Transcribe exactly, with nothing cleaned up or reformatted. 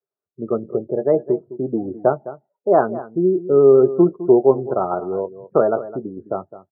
mi concentrerei su fiducia e anzi eh, sul suo contrario, cioè la sfiducia.